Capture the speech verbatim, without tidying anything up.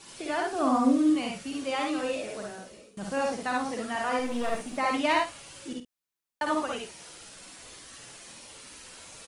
Llegando a un eh, fin de año, eh, bueno, nosotros estamos en una radio universitaria y estamos con